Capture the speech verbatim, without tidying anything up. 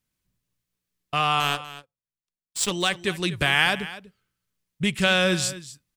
uh, selectively bad because